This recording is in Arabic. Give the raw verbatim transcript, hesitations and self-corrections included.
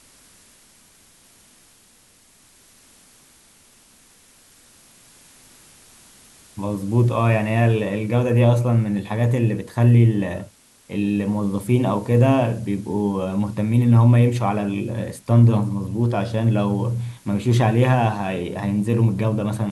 مظبوط. اه يعني هي ال- الجودة دي اصلا من الحاجات اللي بتخلي ال- الموظفين او كده بيبقوا مهتمين ان هم يمشوا على الستاندرز مظبوط، عشان لو ما مشوش عليها هي... هينزلوا من الجودة مثلا